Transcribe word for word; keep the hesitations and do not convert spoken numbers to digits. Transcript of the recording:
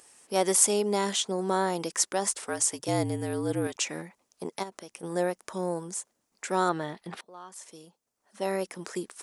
We had the same national mind expressed for us again in their literature, in epic and lyric poems, drama and philosophy, a very complete